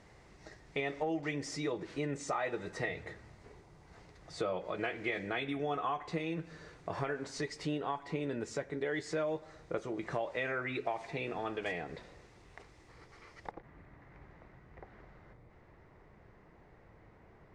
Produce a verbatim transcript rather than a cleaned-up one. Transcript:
and O-ring sealed inside of the tank. So again, ninety-one octane, one hundred sixteen octane in the secondary cell. That's what we call N R E octane on demand.